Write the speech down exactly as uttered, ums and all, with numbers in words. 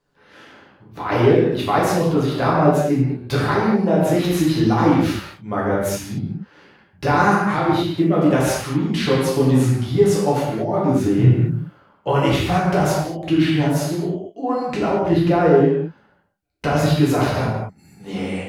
Weil, ich weiß noch, dass ich damals in dreihundertsechzig Live-Magazin, da habe ich immer wieder Screenshots von diesen Gears of War gesehen und ich fand das optisch ja so unglaublich geil, dass ich gesagt habe, nee,